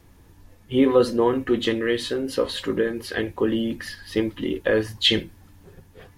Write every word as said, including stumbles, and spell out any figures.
He was known to generations of students and colleagues simply as Jim.